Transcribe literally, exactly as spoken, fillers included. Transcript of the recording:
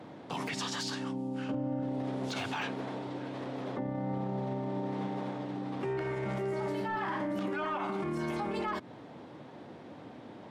넓게 찾았어요. 제발.